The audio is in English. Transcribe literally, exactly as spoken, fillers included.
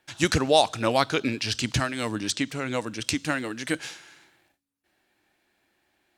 You could walk. No, I couldn't. Just keep turning over. Just keep turning over. Just keep turning over. Just keep.